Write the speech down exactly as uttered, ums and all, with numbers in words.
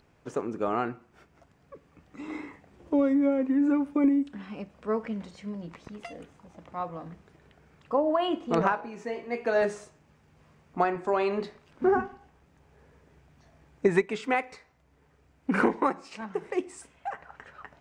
But something's going on. Oh my god, you're so funny. It broke into too many pieces. That's a problem. Go away, Theo. Well, happy Saint Nicholas, mein Freund. Is it geschmeckt? Watch the face.